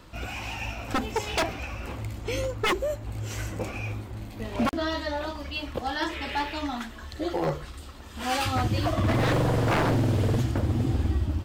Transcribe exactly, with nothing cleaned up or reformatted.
Wala sa tato mo. Wala ko